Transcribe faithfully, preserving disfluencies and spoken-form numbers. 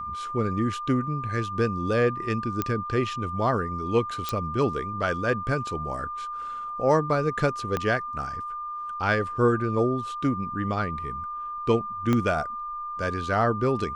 when a new student has been led into the temptation of marring the looks of some building by lead pencil marks or by the cuts of a jackknife, I have heard an old student remind him, "Don't do that. That is our building."